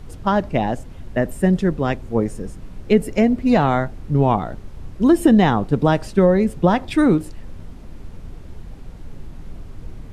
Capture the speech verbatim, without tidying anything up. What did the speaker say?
podcast that center Black voices. It's N P R Noir. Listen now to Black Stories, Black Truths,